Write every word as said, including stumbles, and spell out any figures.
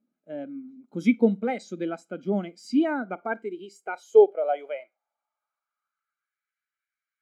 ehm, così complesso della stagione, sia da parte di chi sta sopra la Juventus,